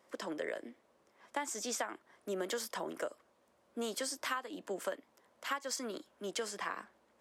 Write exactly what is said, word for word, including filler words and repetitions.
不同的人，但实际上你们就是同一个，你就是他的一部分，他就是你，你就是他。